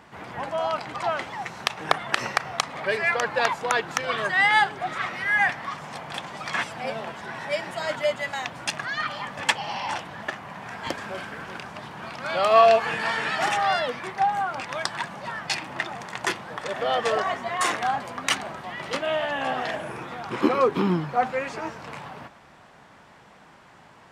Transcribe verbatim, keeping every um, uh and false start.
Peyton, start that slide sooner. Inside J J Max. No. If ever. Coach, start finishing.